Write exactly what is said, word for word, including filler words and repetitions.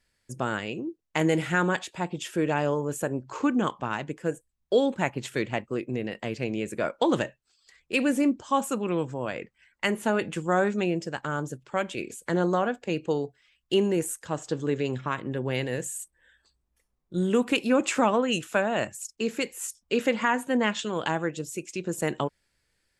was buying, and then how much packaged food I all of a sudden could not buy because all packaged food had gluten in it eighteen years ago, all of it. It was impossible to avoid. And so it drove me into the arms of produce. And a lot of people in this cost of living heightened awareness, look at your trolley first. If it's if it has the national average of sixty percent